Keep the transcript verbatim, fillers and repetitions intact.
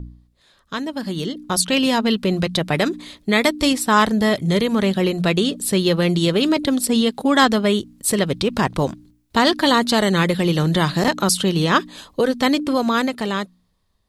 அந்த வகையில் ஆஸ்திரேலியாவில் பின்பற்றப்படும் நடத்தை சார்ந்த நெறிமுறைகளின்படி செய்ய வேண்டியவை மற்றும் செய்யக்கூடாதவை சிலவற்றை பார்ப்போம். பல் கலாச்சார நாடுகளில் ஒன்றாக ஆஸ்திரேலியா ஒரு தனித்துவமான கலா